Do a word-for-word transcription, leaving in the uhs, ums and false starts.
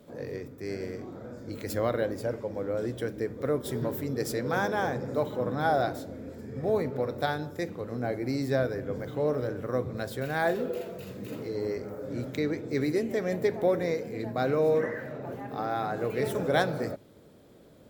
este, y que se va a realizar, como lo ha dicho, este próximo fin de semana, en dos jornadas muy importantes, con una grilla de lo mejor del rock nacional, eh, y que evidentemente pone en valor a lo que es un grande